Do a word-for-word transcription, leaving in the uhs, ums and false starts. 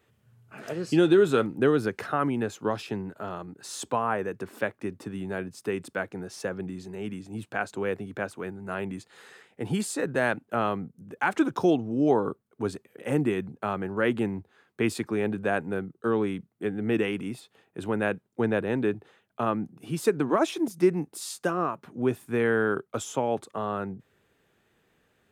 I just, you know, there was a there was a communist Russian um, spy that defected to the United States back in the seventies and eighties, and he's passed away. I think he passed away in the nineties. And he said that um, after the Cold War was ended, um, and Reagan basically ended that in the early in the mid eighties is when that when that ended. Um, he said the Russians didn't stop with their assault on